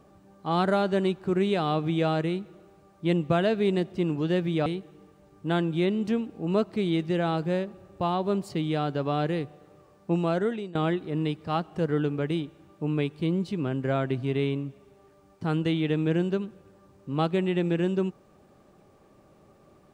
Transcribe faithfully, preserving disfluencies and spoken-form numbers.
ஆராதனைக்குரிய ஆவியாரே, என் பலவீனத்தின் உதவியாய் நான் என்றும் உமக்கு எதிராக பாவம் செய்யாதவாறு உம் அருளினால் என்னை காத்தருளும்படி உம்மை கெஞ்சி மன்றாடுகிறேன். தந்தையிடமிருந்தும் மகனிடமிருந்தும்